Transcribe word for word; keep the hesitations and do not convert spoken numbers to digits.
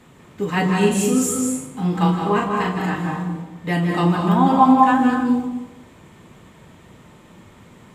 Tuhan Yesus, Engkau kuatkan kami dan Engkau menolong kami